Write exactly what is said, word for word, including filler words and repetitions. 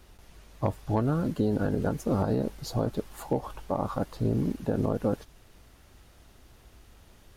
Auf Brunner gehen eine ganze Reihe bis heute fruchtbarer Themen der Neudeutschen